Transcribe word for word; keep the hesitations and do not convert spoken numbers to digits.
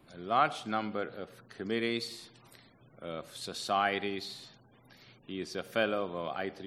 a large number of committees, of societies. He is a fellow of I E E E